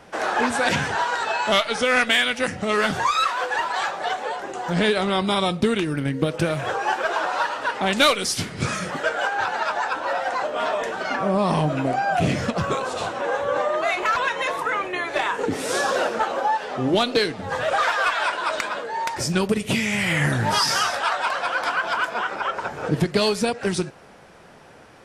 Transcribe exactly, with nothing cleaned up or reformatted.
He's like, uh, is there a manager around? Hey, I mean, I'm not on duty or anything, but uh, I noticed. Oh my gosh. Wait, how in this room knew that? One dude. Because nobody cares. If it goes up, there's a